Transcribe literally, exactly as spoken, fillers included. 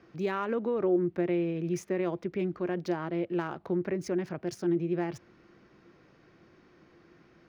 Dialogo, rompere gli stereotipi e incoraggiare la comprensione fra persone di divers